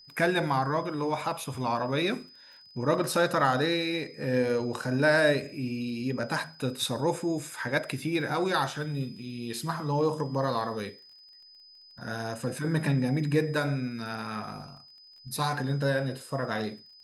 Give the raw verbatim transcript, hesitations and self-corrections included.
اتكلم مع الراجل اللي هو حبسه في العربية، والراجل سيطر عليه آه، وخلاه ي- يبقى تحت تصرفه في حاجات كتير قوي عشان ي- يسمح له ان هو يخرج بره العربية. آه، فالفيلم كان جميل جدا. آه، انصحك ان انت يعني تتفرج عليه.